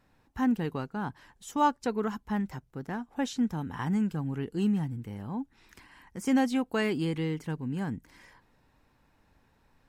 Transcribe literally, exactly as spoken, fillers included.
합한 결과가 수학적으로 합한 답보다 훨씬 더 많은 경우를 의미하는데요. 시너지 효과의 예를 들어보면